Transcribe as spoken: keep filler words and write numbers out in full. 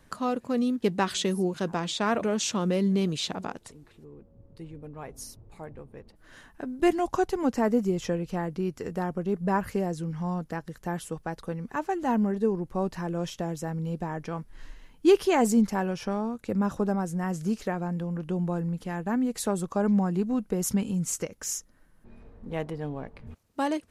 کار کنیم که بخش حقوق بشر را شامل نمی شود. به نکات متعددی اشاره کردید. درباره برخی از اونها دقیق‌تر صحبت کنیم. اول در مورد اروپا و تلاش در زمینه برجام. یکی از این تلاش‌ها که من خودم از نزدیک روند اون رو دنبال می‌کردم، یک سازوکار مالی بود به اسم اینستکس. بله،